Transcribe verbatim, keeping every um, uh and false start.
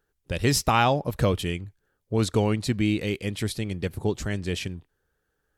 that his style of coaching was going to be an interesting and difficult transition.